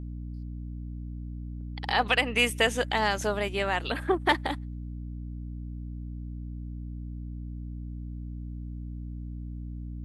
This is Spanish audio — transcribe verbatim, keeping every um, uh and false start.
Aprendiste a, so- a sobrellevarlo.